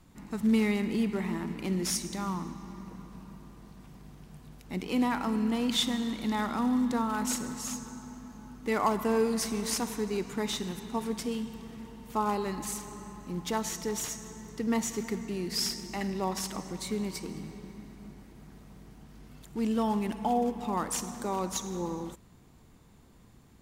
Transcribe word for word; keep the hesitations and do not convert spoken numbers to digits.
of Miriam Ibrahim in the Sudan. And in our own nation, in our own diocese, there are those who suffer the oppression of poverty, violence, injustice, domestic abuse, and lost opportunity. We long in all parts of God's world